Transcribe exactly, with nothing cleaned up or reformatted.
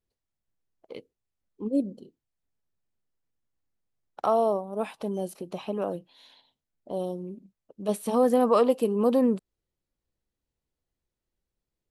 مد اه رحت المسجد ده حلو قوي. أم، بس هو زي ما بقولك المدن